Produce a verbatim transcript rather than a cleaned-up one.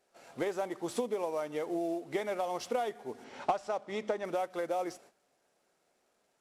vezanih u sudjelovanje u generalnom štrajku, a sa pitanjem, dakle, da li